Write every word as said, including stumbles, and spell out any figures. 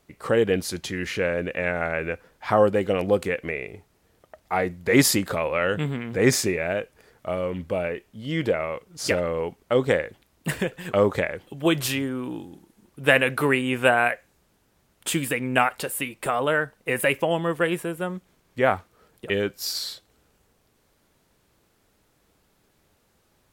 credit institution, and how are they going to look at me? I they see color, mm-hmm. they see it, um, but you don't. So yep. okay, okay. Would you then agree that choosing not to see color is a form of racism? Yeah, yep. it's